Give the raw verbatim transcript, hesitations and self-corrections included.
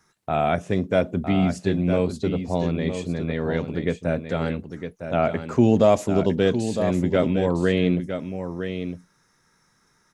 Uh, I think that the bees uh, did most of the pollination, and they were able to get that done. Uh, it cooled off a little bit, and we got more rain. We got more rain.